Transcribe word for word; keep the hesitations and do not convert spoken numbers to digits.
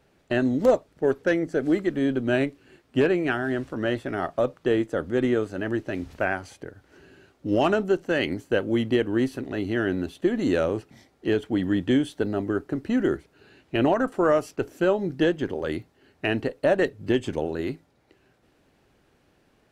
and look for things that we could do to make getting our information, our updates, our videos, and everything faster. One of the things that we did recently here in the studios is we reduced the number of computers. In order for us to film digitally and to edit digitally,